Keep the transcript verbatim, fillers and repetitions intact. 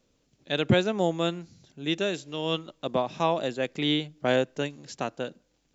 At the present moment little is known about how exactly rioting started